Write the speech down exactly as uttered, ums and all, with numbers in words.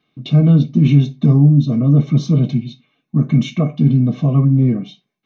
Antennas, dishes, domes and other facilities were constructed in the following years.